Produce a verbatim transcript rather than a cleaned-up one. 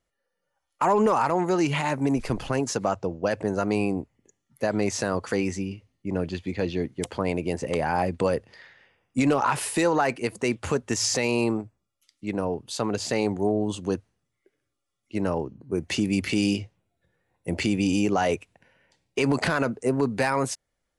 I don't know. I don't really have many complaints about the weapons. I mean, that may sound crazy, you know, just because you're you're playing against A I, but you know, I feel like if they put the same, you know, some of the same rules with, you know, with PvP and PvE, like it would kind of it would balance